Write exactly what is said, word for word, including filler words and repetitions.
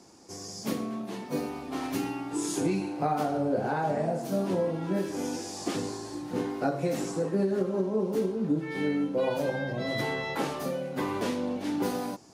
Sweetheart, I asked no this, I guess the bill to dream on.